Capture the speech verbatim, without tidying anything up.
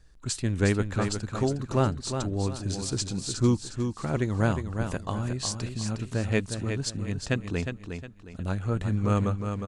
Christian Weber cast a cold glance towards his assistants, who, crowding around, with their eyes sticking out of their heads, were listening intently, and I heard him murmur,